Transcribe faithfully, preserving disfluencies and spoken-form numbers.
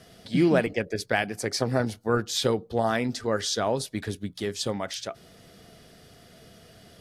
you let it get this bad. It's like sometimes we're so blind to ourselves because we give so much to